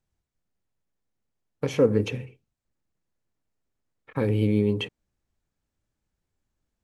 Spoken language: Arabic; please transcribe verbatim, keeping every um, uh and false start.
اشرب من شاي. حبيبي من شاي.